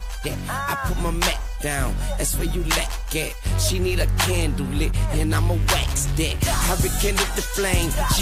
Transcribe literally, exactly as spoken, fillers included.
Yeah, I put my Mac down, that's where you lack at. She need a candle lit, and I'ma wax that. I rekindled the flame. She